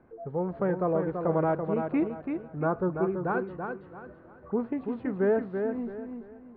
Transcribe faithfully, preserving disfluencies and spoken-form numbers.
Vamos enfrentar logo esse camaradinho aqui, na tranquilidade. Quando a gente tiver